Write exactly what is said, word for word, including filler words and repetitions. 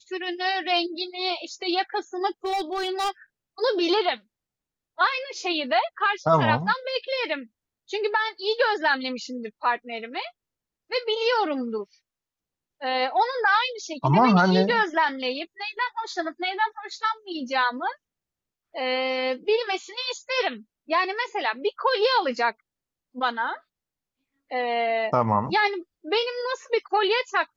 türünü, rengini, işte yakasını, kol boyunu bunu bilirim. Aynı şeyi de karşı Tamam. taraftan beklerim. Çünkü ben iyi gözlemlemişimdir partnerimi ve biliyorumdur. Ee, onun da aynı şekilde Ama beni iyi hani gözlemleyip neyden hoşlanıp neyden hoşlanmayacağımı e, bilmesini isterim. Yani mesela bir kolye alacak bana. Ee, tamam. Yani benim nasıl bir kolye tak